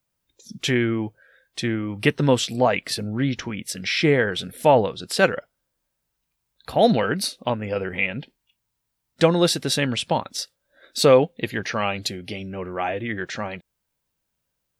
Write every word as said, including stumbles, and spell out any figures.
to to get the most likes and retweets and shares and follows, et cetera. Calm words, on the other hand, don't elicit the same response. So, if you're trying to gain notoriety or you're trying